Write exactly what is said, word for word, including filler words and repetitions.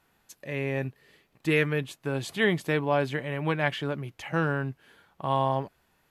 and damaged the steering stabilizer, and it wouldn't actually let me turn. Um,